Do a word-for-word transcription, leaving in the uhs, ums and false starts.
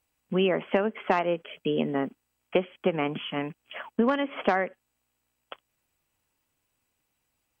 We are so excited to be in the this dimension. We want to start